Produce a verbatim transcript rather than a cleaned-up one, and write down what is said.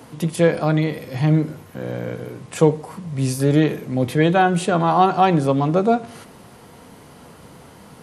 Gittikçe hani hem e, çok bizleri motive eden bir şey ama aynı zamanda da